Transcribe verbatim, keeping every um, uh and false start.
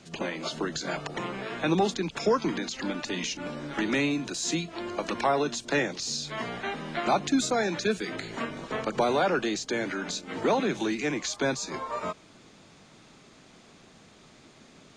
planes, for example. And the most important instrumentation remained the seat of the pilot's pants. Not too scientific, but by latter-day standards, relatively inexpensive.